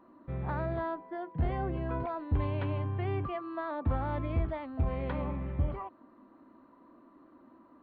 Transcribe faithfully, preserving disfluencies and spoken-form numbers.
I love to feel you on me, speaking my body language.